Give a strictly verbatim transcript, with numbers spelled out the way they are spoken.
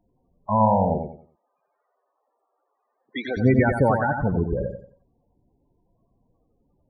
Oh. Because maybe I feel like I covered that.